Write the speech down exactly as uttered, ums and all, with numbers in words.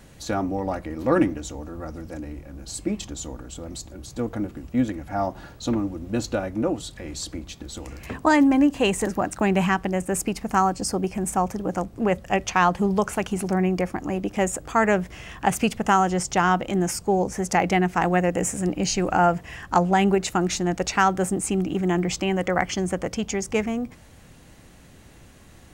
sound more like a learning disorder rather than a, a speech disorder. So I'm, st I'm still kind of confusing of how someone would misdiagnose a speech disorder. Well, in many cases, what's going to happen is the speech pathologist will be consulted with a, with a child who looks like he's learning differently, because part of a speech pathologist's job in the schools is to identify whether this is an issue of a language function, that the child doesn't seem to even understand the directions that the teacher is giving.